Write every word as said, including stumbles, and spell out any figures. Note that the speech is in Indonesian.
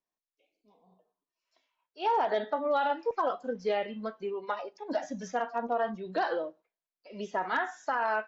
Mm-mm. Iyalah, dan pengeluaran tuh kalau kerja remote di rumah itu nggak sebesar kantoran juga loh. Kayak bisa masak,